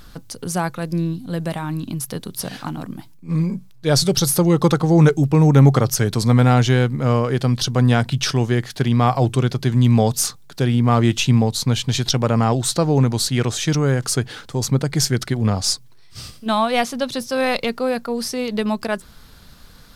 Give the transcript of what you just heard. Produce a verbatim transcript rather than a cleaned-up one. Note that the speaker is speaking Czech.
základní liberální instituce a normy. Já si to představuji jako takovou neúplnou demokracii. To znamená, že je tam třeba nějaký člověk, který má autoritativní moc, který má větší moc, než, než je třeba daná ústavou, nebo si ji rozšiřuje, jak si. Toho jsme taky svědky u nás. No, já si to představuji jako jakousi demokracii.